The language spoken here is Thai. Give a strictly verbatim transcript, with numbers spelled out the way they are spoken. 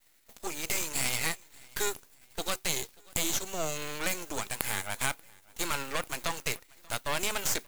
พูดอย่างนี้ได้ยังไงฮะคือปกติไอ้ชั่วโมงเร่งด่วนต่างหากนะครับที่มันรถมันต้องติดแต่ตอนนี้มันสิบ